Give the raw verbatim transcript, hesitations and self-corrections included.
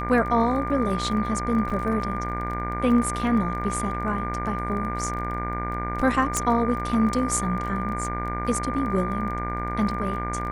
Where all relation has been perverted, things cannot be set right by force. Perhaps all we can do sometimes is to be willing and wait.